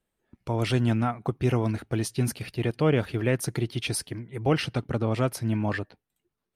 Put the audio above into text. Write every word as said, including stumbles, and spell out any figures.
Положение на оккупированных палестинских территориях является критическим, и больше так продолжаться не может.